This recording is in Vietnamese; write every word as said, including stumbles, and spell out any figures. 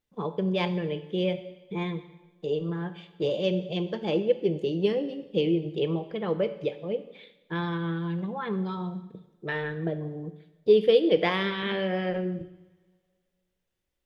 hộ kinh doanh rồi này kia ha. Chị mà vậy em em có thể giúp giùm chị giới thiệu giùm chị một cái đầu bếp giỏi à, nấu ăn ngon mà mình chi phí người ta